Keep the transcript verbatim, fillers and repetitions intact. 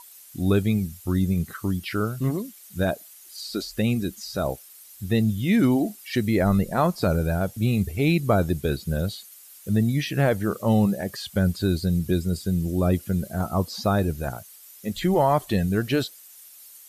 living, breathing creature mm-hmm. that sustains itself, then you should be on the outside of that, being paid by the business, and then you should have your own expenses and business and life and outside of that. And too often, they're just